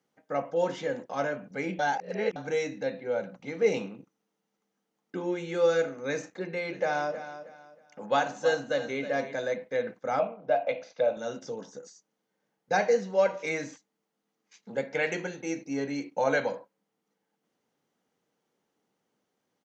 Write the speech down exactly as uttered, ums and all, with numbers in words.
proportion or a weight average that you are giving to your risk data versus the data collected from the external sources. That is what is the credibility theory all about.